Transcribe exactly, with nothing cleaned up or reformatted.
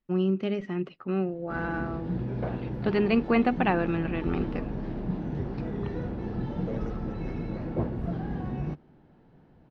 Muy interesante, es como, guau. Lo tendré en cuenta para vérmelo realmente. ¿Y qué, qué puedes recomendar?